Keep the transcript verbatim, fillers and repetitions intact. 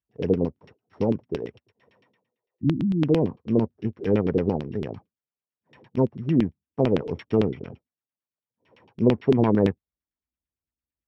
Är det något kvantdirekt? Det, något utöver det vanliga. Något djupare och större. Något som har med